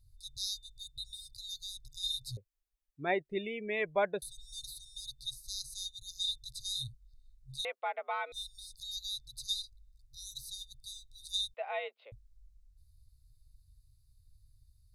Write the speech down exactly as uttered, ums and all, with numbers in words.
मैथिलीमे बड्ड पढ़बा अछि।